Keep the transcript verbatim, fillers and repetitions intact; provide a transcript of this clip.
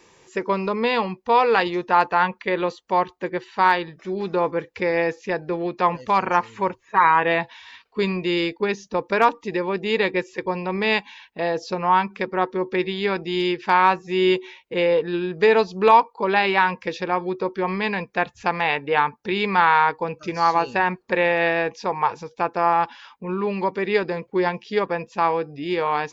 Secondo me un po' l'ha aiutata anche lo sport che fa il judo perché si è dovuta un Eh po' sì, sì. rafforzare. Quindi questo, però ti devo dire che secondo me eh, sono anche proprio periodi, fasi, e il vero sblocco lei anche ce l'ha avuto più o meno in terza media. Prima Ah continuava sì, sempre, insomma, sono stata un lungo periodo in cui anch'io pensavo, Dio, è